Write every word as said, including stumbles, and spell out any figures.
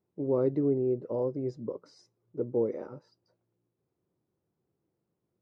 “Why do we need all these books?” the boy asked.